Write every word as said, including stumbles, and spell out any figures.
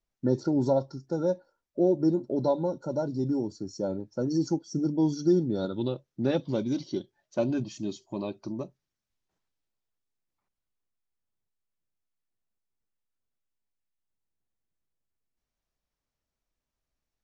metre uzaklıkta ve o benim odama kadar geliyor o ses yani. Sence de çok sinir bozucu değil mi yani? Buna ne yapılabilir ki? Sen ne düşünüyorsun bu konu hakkında?